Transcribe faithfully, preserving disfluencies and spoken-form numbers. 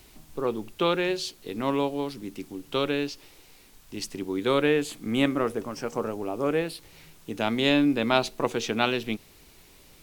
productores, enólogos, viticultores, distribuidores, miembros de consejos reguladores y también demás profesionales vinculados.